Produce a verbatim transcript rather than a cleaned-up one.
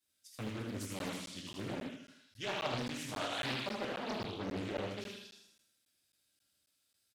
So, das ist noch nicht die Grünen. Wir haben diesmal eine komplett andere Grüne hier.